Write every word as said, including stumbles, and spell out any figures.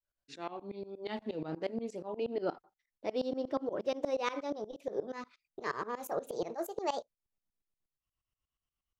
Sau mình nhắc nhở bản thân mình sẽ không đi nữa. Tại vì mình không muốn dành thời gian cho những cái thứ mà nó xấu xí, nó toxic như vậy.